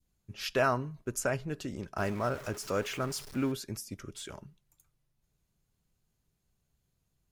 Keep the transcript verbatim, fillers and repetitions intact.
Stern bezeichnete ihn einmal als Deutschlands Blues-Institution.